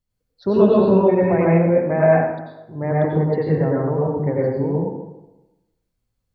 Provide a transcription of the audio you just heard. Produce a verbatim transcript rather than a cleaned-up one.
सुनो सुनो मेरे भाई, मैं मैं तुम्हें अच्छे से जानता हूँ, कैसे हो।